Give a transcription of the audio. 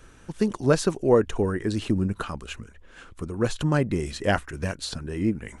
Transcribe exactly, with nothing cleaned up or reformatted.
will think less of oratory as a human accomplishment for the rest of my days after that Sunday evening.